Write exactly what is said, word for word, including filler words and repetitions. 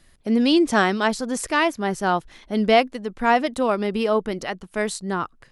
In the meantime, I shall disguise myself and beg that the private door may be opened at the first knock."